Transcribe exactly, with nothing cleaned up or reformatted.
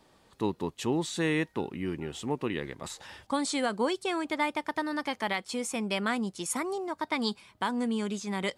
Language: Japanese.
等々調整へというニュースも取り上げます。今週はご意見をいただいた方の中から抽選で毎日さんにんの方に番組オリジナル